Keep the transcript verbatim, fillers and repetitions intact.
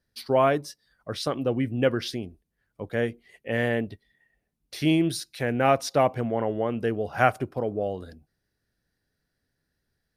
strides are something that we've never seen, okay? And teams cannot stop him one-on-one. They will have to put a wall in.